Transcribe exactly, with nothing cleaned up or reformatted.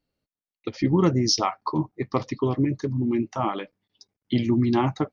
La figura di Isacco è particolarmente monumentale, illuminata